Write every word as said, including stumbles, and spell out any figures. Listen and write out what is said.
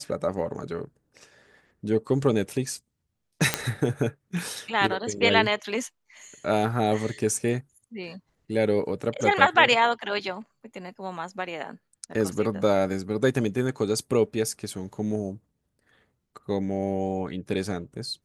plataformas. Yo, yo compro Netflix y Claro, lo eres tengo fiel a ahí. Netflix. Ajá, porque es que, Sí. claro, otra Es el más plataforma. variado, creo yo, que tiene como más variedad de Es cositas. verdad, es verdad. Y también tiene cosas propias que son como, como interesantes.